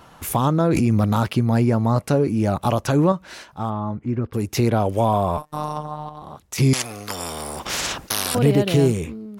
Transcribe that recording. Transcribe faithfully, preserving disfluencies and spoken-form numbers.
whānau i manaaki mai a mātou i a Arataua, um, i roto i tērā wā tēnā, rerekē.